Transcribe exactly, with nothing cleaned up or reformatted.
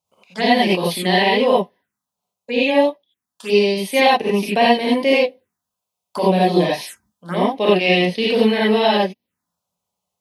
ganas de cocinar algo, pero que sea principalmente con verduras, ¿no? Porque estoy con una nueva